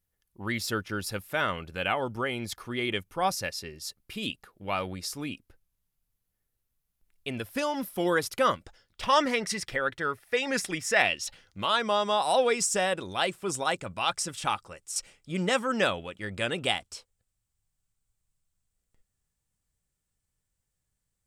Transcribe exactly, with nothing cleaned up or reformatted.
Researchers have found that our brain's creative processes peak while we sleep. In the film Forrest Gump, Tom Hanks' character famously says, "My mama always said life was like a box of chocolates. You never know what you're gonna get."